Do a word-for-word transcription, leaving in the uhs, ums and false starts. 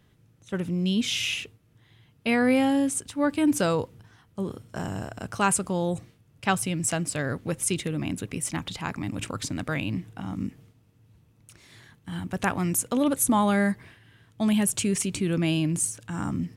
sort of niche areas to work in. So a, a classical calcium sensor with C two domains would be synaptotagmin, which works in the brain. Um, uh, but that one's a little bit smaller, only has two C two domains, um,